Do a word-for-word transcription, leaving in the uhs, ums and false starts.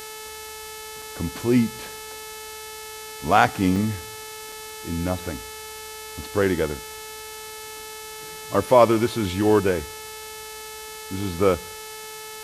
complete, lacking in nothing. Let's pray together. Our Father, this is your day. This is the